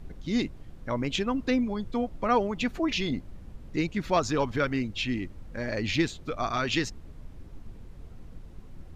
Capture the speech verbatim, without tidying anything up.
Aqui, realmente não tem muito para onde fugir. Tem que fazer, obviamente, é, gest a gestão